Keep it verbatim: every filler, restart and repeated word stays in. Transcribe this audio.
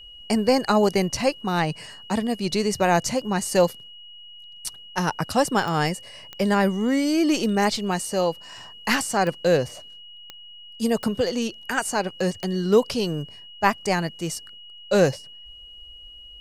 And then I would then take my, I don't know if you do this, but I'll take myself, uh, I close my eyes and I really imagine myself outside of Earth, you know, completely outside of Earth and looking back down at this Earth.